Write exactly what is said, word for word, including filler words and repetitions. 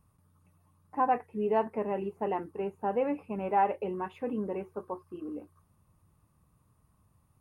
Cada actividad que realiza la empresa debe generar el mayor ingreso posible.